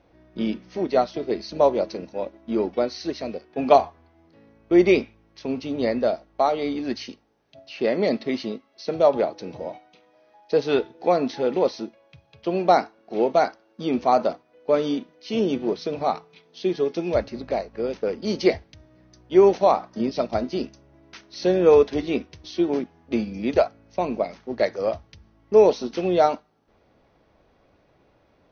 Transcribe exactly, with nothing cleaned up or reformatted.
以附加税费申报表整合有关事项的公告，规定从今年的八月一日起全面推行申报表整合。这是贯彻落实中办国办印发的关于进一步深化税收征管体制改革的意见，优化营商环境，深入推进税务领域的放管服改革，落实中央